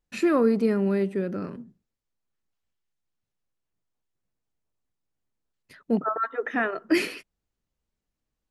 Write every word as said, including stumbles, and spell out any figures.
是有一点，我也觉得。我刚刚就看了。